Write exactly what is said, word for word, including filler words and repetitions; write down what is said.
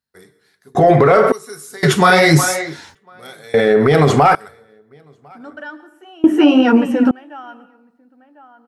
Com o branco você se sente mais, é, menos magra? No branco, sim, sim, eu me sinto melhor.